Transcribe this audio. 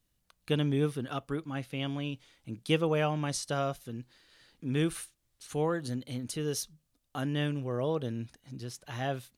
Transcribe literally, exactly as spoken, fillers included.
going to move and uproot my family and give away all my stuff and move forwards and into this unknown world. And, and just, I have